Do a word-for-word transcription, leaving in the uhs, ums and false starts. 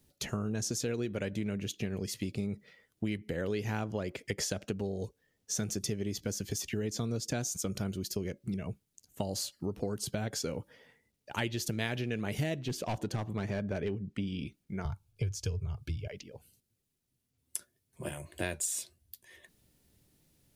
turn necessarily, but I do know, just generally speaking, we barely have like acceptable sensitivity specificity rates on those tests. And sometimes we still get, you know, false reports back. So I just imagine in my head, just off the top of my head, that it would be not, it would still not be ideal. Well, that's,